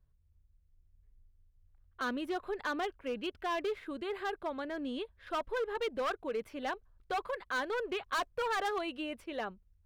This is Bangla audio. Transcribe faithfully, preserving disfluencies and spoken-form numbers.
আমি যখন আমার ক্রেডিট কার্ডের সুদের হার কমানো নিয়ে সফলভাবে দর করেছিলাম তখন আনন্দে আত্মহারা হয়ে গিয়েছিলাম।